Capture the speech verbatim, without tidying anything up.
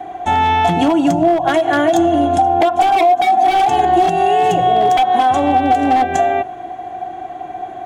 อยู่อยู่ไอไอจะเอาไปใช้ที่อุตภเปา